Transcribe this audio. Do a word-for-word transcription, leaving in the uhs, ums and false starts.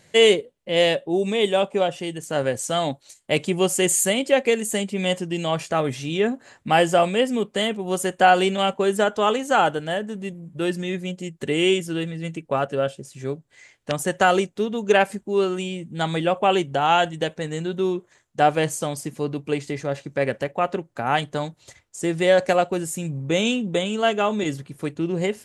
E, é, o melhor que eu achei dessa versão é que você sente aquele sentimento de nostalgia, mas ao mesmo tempo você tá ali numa coisa atualizada, né? De, de dois mil e vinte e três ou dois mil e vinte e quatro, eu acho, esse jogo. Então você tá ali tudo gráfico ali na melhor qualidade, dependendo do, da versão, se for do PlayStation, eu acho que pega até quatro K, então você vê aquela coisa assim bem, bem legal mesmo, que foi tudo refeito.